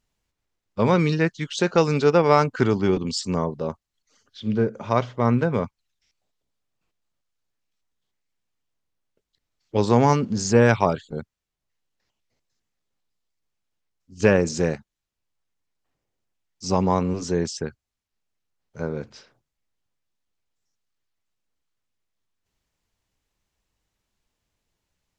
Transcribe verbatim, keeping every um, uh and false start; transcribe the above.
Ama millet yüksek alınca da ben kırılıyordum sınavda. Şimdi harf bende mi? O zaman Z harfi. Z, Z. Zamanın Z'si. Evet.